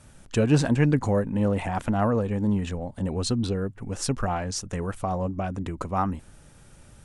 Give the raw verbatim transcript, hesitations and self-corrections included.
Judges entered the court nearly half an hour later than usual, and it was observed with surprise that they were followed by the Duke of Omni.